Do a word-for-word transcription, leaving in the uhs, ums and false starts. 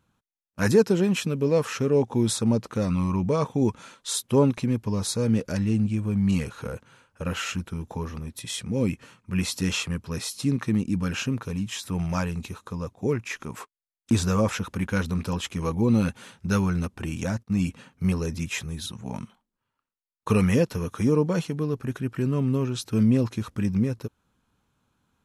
Одета женщина была в широкую самотканую рубаху с тонкими полосами оленьего меха, расшитую кожаной тесьмой, блестящими пластинками и большим количеством маленьких колокольчиков, издававших при каждом толчке вагона довольно приятный мелодичный звон. Кроме этого, к ее рубахе было прикреплено множество мелких предметов,